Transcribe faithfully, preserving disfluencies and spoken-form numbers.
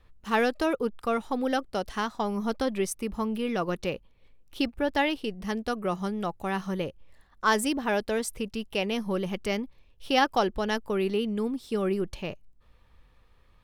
ভাৰতৰ উৎকৰ্ষমূলক তথা সংহত দৃষ্টিভংগীৰ লগতে ক্ষীপ্ৰতাৰে সিদ্ধান্ত গ্ৰহণ নকৰা হলে আজি ভাৰতৰ স্থিতি কেনে হলহেঁতেন সেয়া কল্পনা কৰিলেই নোম সিয়ঁৰি উঠে।